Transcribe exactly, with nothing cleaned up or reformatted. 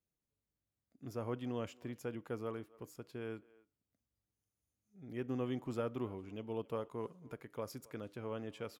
za hodinu až štyridsať ukázali v podstate jednu novinku za druhou. Že nebolo to ako také klasické naťahovanie času.